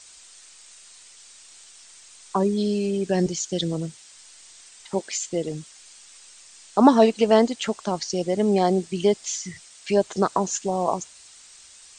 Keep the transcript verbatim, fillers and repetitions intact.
Ay ben de isterim onu. Çok isterim. Ama Haluk Levent'i çok tavsiye ederim. Yani bilet fiyatına asla asla.